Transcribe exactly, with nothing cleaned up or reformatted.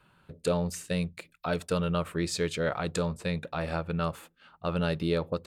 don't think I've done enough research or I don't think I have enough of an idea what